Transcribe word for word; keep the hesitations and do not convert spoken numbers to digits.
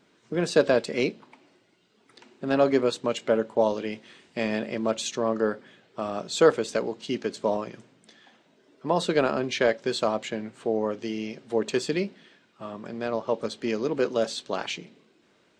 We're going to set that to eight, and that'll give us much better quality and a much stronger uh, surface that will keep its volume. I'm also going to uncheck this option for the vorticity, um, and that'll help us be a little bit less splashy.